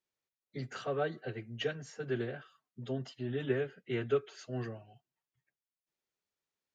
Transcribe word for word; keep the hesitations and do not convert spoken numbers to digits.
Il travaille avec Jan Sadeler, dont il est l'élève et adopte son genre.